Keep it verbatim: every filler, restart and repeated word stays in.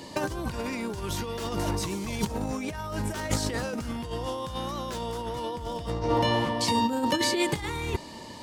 对我说，请你不要再沉默。什么不是